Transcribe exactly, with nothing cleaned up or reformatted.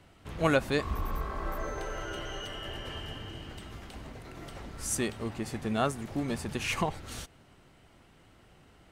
On l'a fait. C'est... Ok, c'était naze du coup, mais c'était chiant.